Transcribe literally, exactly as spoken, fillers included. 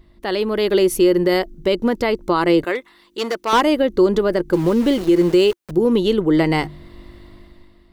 தலைமுறைகளைச் சேர்ந்த பெக்மடைட் பாறைகள் இந்த பாறைகள் தோன்றுவதற்கு முன்பில் இருந்தே பூமியில் உள்ளன.